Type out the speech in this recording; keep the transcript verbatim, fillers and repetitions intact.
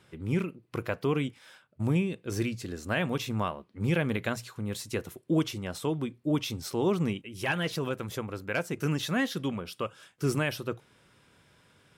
Мир, про который мы, зрители, знаем очень мало. Мир американских университетов очень особый, очень сложный. Я начал в этом всем разбираться, и ты начинаешь и думаешь, что ты знаешь, что такое